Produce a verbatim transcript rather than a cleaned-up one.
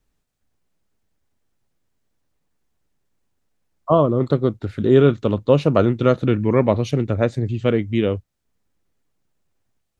اه لو انت كنت في الاير ال تلتاشر بعدين طلعت للبرو اربعتاشر، انت هتحس ان في فرق كبير قوي.